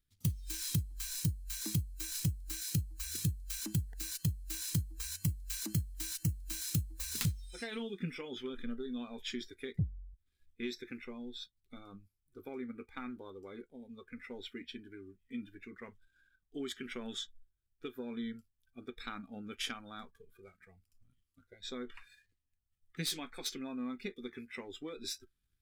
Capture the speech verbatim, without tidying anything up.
Okay, and all the controls work and everything. I'll choose the kick. Here's the controls. Um, the volume and the pan, by the way, on the controls for each individual, individual drum, always controls the volume and the pan on the channel output for that drum. Okay, so this is my custom nine oh nine kit, but the controls work. This is the